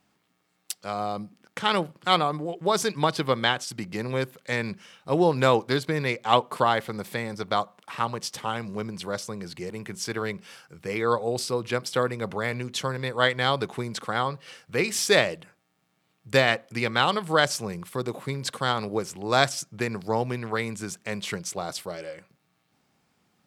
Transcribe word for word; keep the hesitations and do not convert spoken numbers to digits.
Um, kind of, I don't know, wasn't much of a match to begin with. And I will note, there's been an outcry from the fans about how much time women's wrestling is getting, considering they are also jump-starting a brand new tournament right now, the Queen's Crown. They said that the amount of wrestling for the Queen's Crown was less than Roman Reigns' entrance last Friday.